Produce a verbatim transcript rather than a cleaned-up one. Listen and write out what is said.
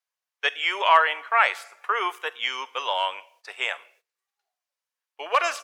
that you are in Christ, the proof that you belong to him. But what does